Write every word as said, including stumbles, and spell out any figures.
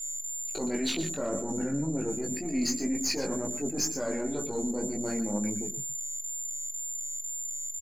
Come risultato, un gran numero di attivisti iniziarono a protestare alla tomba di Maimonide.